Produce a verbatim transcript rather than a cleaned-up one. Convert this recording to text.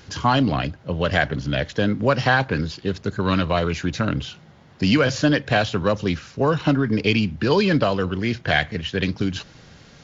timeline of what happens next and what happens if the coronavirus returns. The U S Senate passed a roughly four hundred eighty billion dollars relief package that includes